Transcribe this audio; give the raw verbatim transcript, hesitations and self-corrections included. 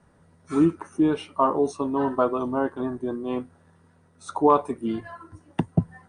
Weak fish are also known by the American Indian name squattegee.